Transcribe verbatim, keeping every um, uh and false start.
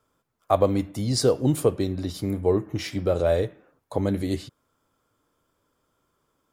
Aber mit dieser unverbindlichen Wolkenschieberei kommen wir hier